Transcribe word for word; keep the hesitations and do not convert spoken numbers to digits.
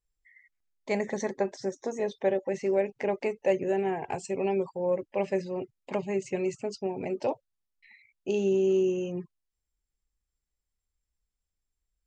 tienes que hacer tantos estudios, pero pues igual creo que te ayudan a, a ser una mejor profeso- profesionista en su momento. Y